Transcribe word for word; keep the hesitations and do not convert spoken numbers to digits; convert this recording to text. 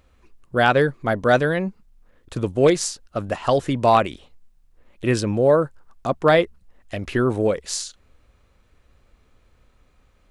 Rather, my brethren, to the voice of the healthy body. It is a more upright and pure voice.